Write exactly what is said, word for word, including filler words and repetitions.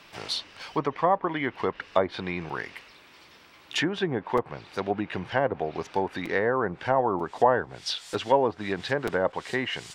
with a properly equipped Icynene rig. Choosing equipment that will be compatible with both the air and power requirements, as well as the intended application,